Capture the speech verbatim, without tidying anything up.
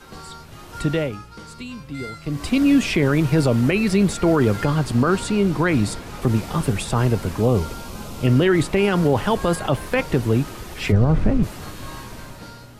Today, Steve Deal continues sharing his amazing story of God's mercy and grace from the other side of the globe. And Larry Stamm will help us effectively share our faith.